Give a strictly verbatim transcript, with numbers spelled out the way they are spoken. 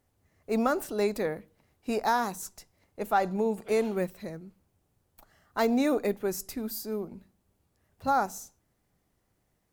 A month later, he asked if I'd move in with him. I knew it was too soon. Plus,